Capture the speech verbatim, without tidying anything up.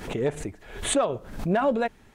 Okay, F six. So now black